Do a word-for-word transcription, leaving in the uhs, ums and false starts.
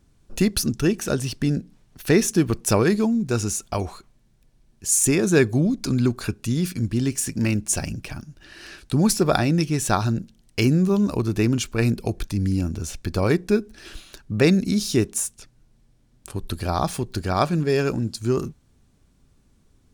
Tipps und Tricks, also ich bin feste Überzeugung, dass es auch sehr, sehr gut und lukrativ im Billigsegment sein kann. Du musst aber einige Sachen ändern oder dementsprechend optimieren. Das bedeutet, wenn ich jetzt Fotograf, Fotografin wäre und würde